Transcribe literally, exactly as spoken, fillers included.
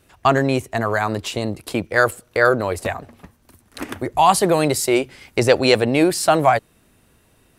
underneath and around the chin to keep air, air noise down. We're also going to see is that we have a new sun visor